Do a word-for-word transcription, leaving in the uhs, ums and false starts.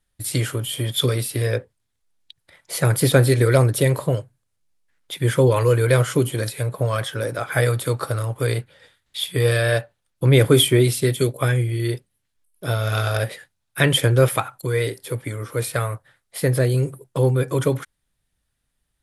技术去做一些像计算机流量的监控，就比如说网络流量数据的监控啊之类的。还有就可能会学，我们也会学一些就关于呃安全的法规，就比如说像现在英欧美欧洲不是